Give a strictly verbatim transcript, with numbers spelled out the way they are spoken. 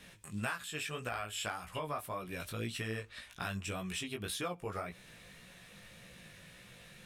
نقششون در شهرها و فعالیت‌هایی که انجام میشه که بسیار پررنگ